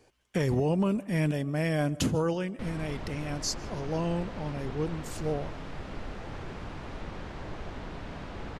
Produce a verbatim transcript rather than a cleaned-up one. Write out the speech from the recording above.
A woman and a man twirling in a dance alone on a wooden floor.